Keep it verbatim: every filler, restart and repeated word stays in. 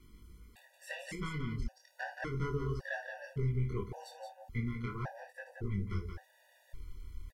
El micrófono en acabado aumentado.